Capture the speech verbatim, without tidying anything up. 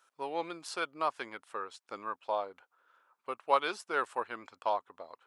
The woman said nothing at first, then replied, "But what is there for him to talk about?